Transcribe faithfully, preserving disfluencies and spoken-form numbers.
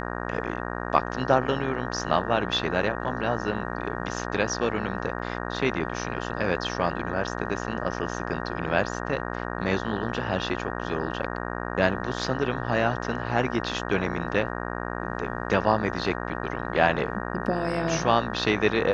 Eee, baktım darlanıyorum, sınav var, bir şeyler yapmam lazım, eee, bir stres var önümde. Şey diye düşünüyorsun, evet şu an üniversitedesin, asıl sıkıntı üniversite, mezun olunca her şey çok güzel olacak. Yani bu sanırım hayatın her geçiş döneminde de- devam edecek bir durum. Yani Galiba ya. şu an bir şeyleri